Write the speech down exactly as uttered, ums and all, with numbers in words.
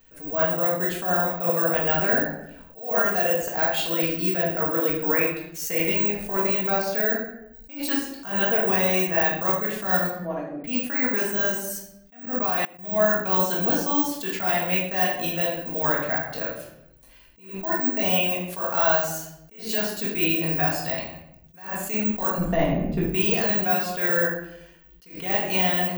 one brokerage firm over another, or that it's actually even a really great saving for the investor. It's just another way that brokerage firms want to compete for your business and provide more bells and whistles to try and make that even more attractive. The important thing for us is just to be investing. That's the important thing, to be an investor, to get in